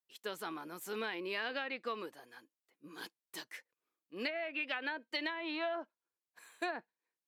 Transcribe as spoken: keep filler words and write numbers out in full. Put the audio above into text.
人様の住まいに上がり込むだなんて、まったく礼儀がなってないよ。